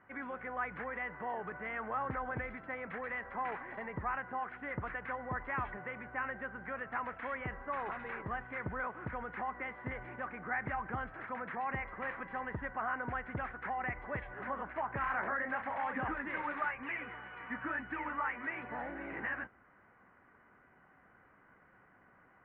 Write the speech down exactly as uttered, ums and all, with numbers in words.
They be looking like, boy, that's bold, but damn well know when they be saying, boy, that's cold. And they try to talk shit, but that don't work out, cause they be sounding just as good as how much Troy had sold. I mean, let's get real, go and talk that shit. Y'all can grab y'all guns, go and draw that clip, but y'all the shit behind the mic, so y'all should call that quits. Motherfucker, I done heard enough of all y'all shit. You couldn't do it like me, you couldn't do it like me. And ever